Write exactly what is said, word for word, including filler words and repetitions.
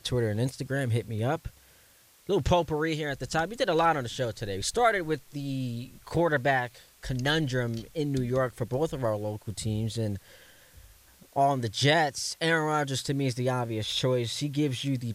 Twitter and Instagram. Hit me up. A little potpourri here at the top. We did a lot on the show today. We started with the quarterback conundrum in New York for both of our local teams. And on the Jets, Aaron Rodgers, to me, is the obvious choice. He gives you the